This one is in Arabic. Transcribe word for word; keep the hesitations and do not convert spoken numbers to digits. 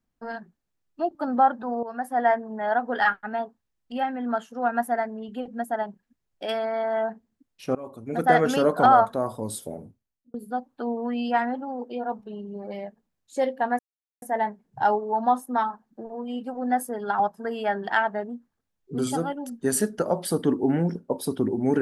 ممكن برضو مثلا رجل أعمال يعمل مشروع، مثلا يجيب مثلا آه شراكة، ممكن مثلا تعمل مي شراكة مع اه قطاع خاص فعلا. بالظبط، ويعملوا ايه يا ربي، آه، شركة مثلا أو مصنع، ويجيبوا الناس العواطلية اللي قاعدة دي بالظبط ويشغلوهم. يا ست، أبسط الأمور أبسط الأمور